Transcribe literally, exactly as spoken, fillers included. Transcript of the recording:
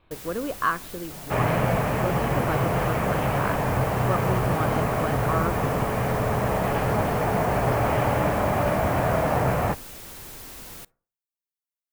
Like, what do we actually want? Looking at the budget that we're playing at, what we wanted was our